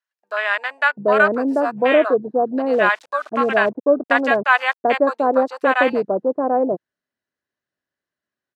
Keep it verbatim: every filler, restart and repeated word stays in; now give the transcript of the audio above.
दयानंदाक बरो प्रतिसाद मेळ्ळो आनी राजकोट पंगडाक ताच्या कार्याक तेंको दिवपाचें थारायलें.